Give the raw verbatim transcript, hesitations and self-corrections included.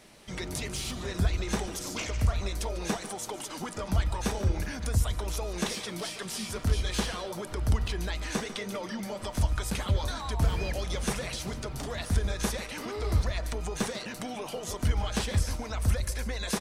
Tip shooting lightning bolts with the frightening tone, rifle scopes with the microphone. The psycho zone catching whack em seeds up in the shower with the butcher knife, making all you motherfuckers cower. Devour all your flesh with the breath and attack with the rap of a vet. Bullet holes up in my chest when I flex, man. I